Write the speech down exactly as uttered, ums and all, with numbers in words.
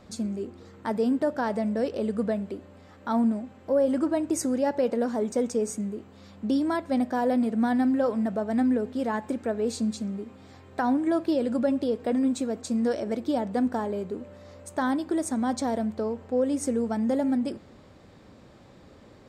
వచ్చింది. అదేంటో కాదండోయ్ ఎలుగుబంటి. అవును, ఓ ఎలుగుబంటి సూర్యాపేటలో హల్చల్ చేసింది. డీమార్ట్ వెనకాల నిర్మాణంలో ఉన్న భవనంలోకి రాత్రి ప్రవేశించింది. టౌన్లోకి ఎలుగుబంటి ఎక్కడి నుంచి వచ్చిందో ఎవరికీ అర్థం కాలేదు. స్థానికుల సమాచారంతో పోలీసులు వందల మంది